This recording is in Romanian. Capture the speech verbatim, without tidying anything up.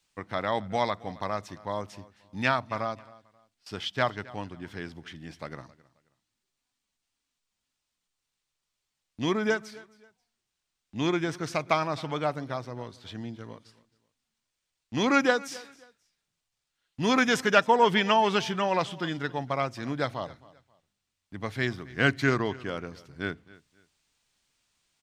care au boala comparației cu alții, neapărat să șteargă contul de Facebook și de Instagram. Nu râdeți? Nu râdeți că Satana s-a băgat în casa voastră și mintea voastră. Nu râdeți? Nu râdeți că de acolo vin nouăzeci și nouă la sută dintre comparații, nu de afară. De pe Facebook. E, ce rochi are asta? E.